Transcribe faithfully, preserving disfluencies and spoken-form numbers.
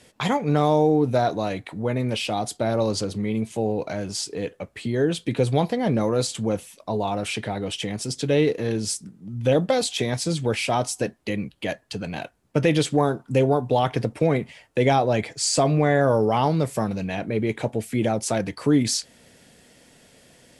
I don't know that like winning the shots battle is as meaningful as it appears, because one thing I noticed with a lot of Chicago's chances today is their best chances were shots that didn't get to the net, but they just weren't, they weren't blocked at the point. They got like somewhere around the front of the net, maybe a couple feet outside the crease.